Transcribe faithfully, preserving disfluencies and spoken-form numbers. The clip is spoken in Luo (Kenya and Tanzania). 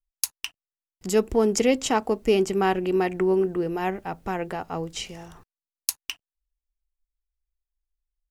Jopuonjre chako penj margi maduong' dwe mar apar ga auchiel.